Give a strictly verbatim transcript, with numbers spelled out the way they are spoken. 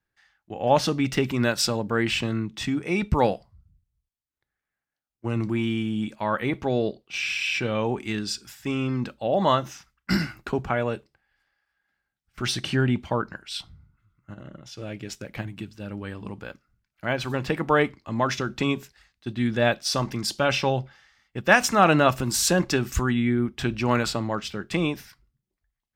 We'll also be taking that celebration to April, when we our April show is themed all month, Copilot for security partners. Uh, so I guess that kind of gives that away a little bit. All right, so we're going to take a break on March thirteenth to do that something special. If that's not enough incentive for you to join us on March thirteenth,